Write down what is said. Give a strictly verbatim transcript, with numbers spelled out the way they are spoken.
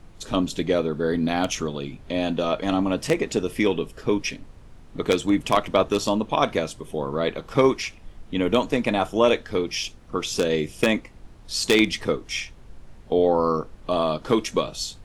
comes together very naturally, and uh, and I'm going to take it to the field of coaching, because we've talked about this on the podcast before, right? A coach, you know, don't think an athletic coach per se, think stagecoach or uh, coach bus.